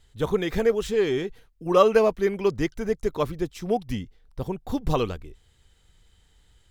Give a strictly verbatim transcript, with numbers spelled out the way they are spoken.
যখন এখানে বসে উড়াল দেওয়া প্লেনগুলো দেখতে দেখতে কফিতে চুমুক দিই, তখন খুব ভালো লাগে।